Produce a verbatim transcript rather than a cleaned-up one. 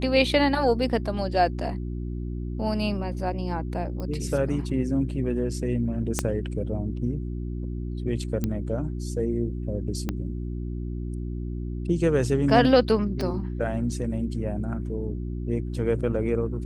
Motivation है ना वो भी खत्म हो जाता है। वो नहीं, मजा नहीं आता है वो ये चीज सारी का। चीज़ों की वजह से ही मैं डिसाइड कर रहा हूँ कि स्विच करने का सही है डिसीजन। ठीक है, वैसे भी कर मैंने लो तुम तो। टाइम से नहीं किया है ना, तो एक जगह पे लगे रहो तो